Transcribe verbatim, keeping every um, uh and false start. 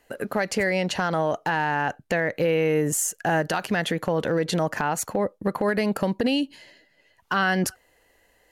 Criterion Channel, uh, there is a documentary called Original Cast Co- Recording Company, and